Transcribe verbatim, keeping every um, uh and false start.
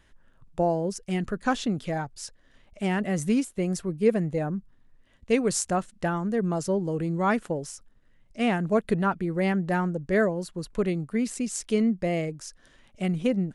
balls, and percussion caps, and as these things were given them, they were stuffed down their muzzle-loading rifles, and what could not be rammed down the barrels was put in greasy skin bags and hidden